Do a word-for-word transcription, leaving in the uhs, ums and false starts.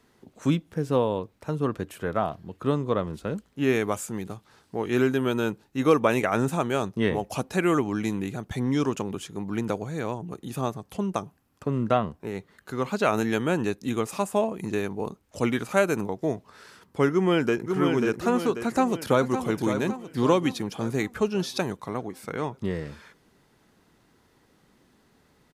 구입해서 탄소를 배출해라 뭐 그런 거라면서요? 예, 맞습니다. 뭐 예를 들면은 이걸 만약에 안 사면 예. 뭐 과태료를 물리는데 이게 한 백 유로 정도 지금 물린다고 해요. 뭐 이산화탄소 톤당. 톤당. 예, 그걸 하지 않으려면 이제 이걸 사서 이제 뭐 권리를 사야 되는 거고 벌금을 내 그리고 이제 탄소 내, 탈탄소 드라이브를 탈탄소 걸고 드라이브, 있는 유럽이 지금 전 세계 표준 시장 역할을 하고 있어요. 예.